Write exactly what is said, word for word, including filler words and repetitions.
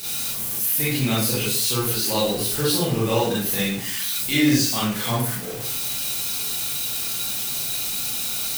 thinking on such a surface level. This personal development thing is uncomfortable.